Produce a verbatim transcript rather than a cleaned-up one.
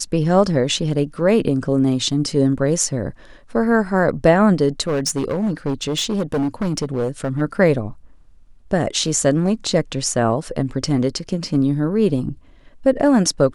beheld her, she had a great inclination to embrace her, for her heart bounded towards the only creature she had been acquainted with from her cradle. But she suddenly checked herself and pretended to continue her reading. But Ellen spoke